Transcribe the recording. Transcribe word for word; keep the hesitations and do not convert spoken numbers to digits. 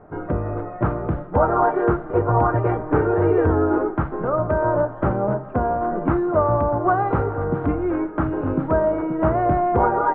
What do I do if I want to get through to you? No matter how I try, you always keep me waiting. What do I